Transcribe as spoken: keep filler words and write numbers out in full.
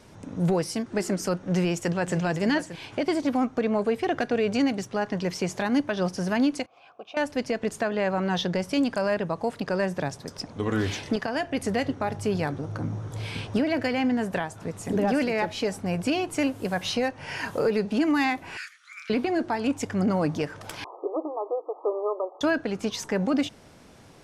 восемь восемьсот двести двадцать два двенадцать. Это телефон прямого эфира, который единый, бесплатный для всей страны. Пожалуйста, звоните, участвуйте. Я представляю вам наших гостей. Николай Рыбаков. Николай, здравствуйте. Добрый вечер. Николай, председатель партии «Яблоко». Юлия Галямина, здравствуйте. Здравствуйте. Юлия – общественный деятель и вообще любимая, любимый политик многих. И будем надеяться, что у нее большое политическое будущее.